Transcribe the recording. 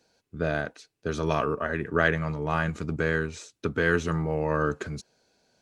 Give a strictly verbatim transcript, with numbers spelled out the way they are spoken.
that there's a lot riding on the line for the Bears. The Bears are more concerned